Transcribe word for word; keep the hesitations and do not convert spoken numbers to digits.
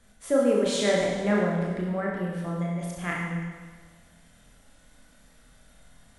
Sylvia was sure that no one could be more beautiful than Miss Patten.